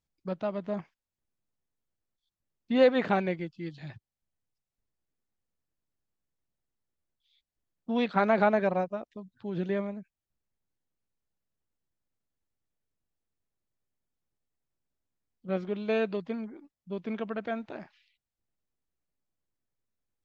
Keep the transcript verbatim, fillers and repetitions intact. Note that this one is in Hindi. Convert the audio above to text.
बता बता। ये भी खाने की चीज है। तू ही खाना खाना कर रहा था तो पूछ लिया मैंने। रसगुल्ले दो तीन, दो तीन कपड़े पहनता है।